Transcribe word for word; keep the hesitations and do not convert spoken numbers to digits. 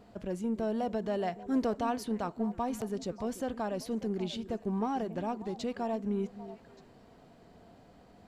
prezintă lebedele. În total sunt acum paisprezece păsări care sunt îngrijite cu mare drag de cei care administrează